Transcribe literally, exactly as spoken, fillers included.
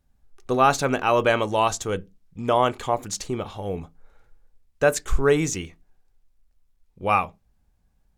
The last time that Alabama lost to a non-conference team at home. That's crazy. Wow.